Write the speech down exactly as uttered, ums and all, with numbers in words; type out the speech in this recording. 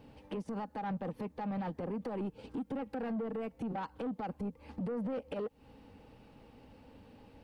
que s'adaptaran perfectament al territori i tractaran de reactivar el partit des de el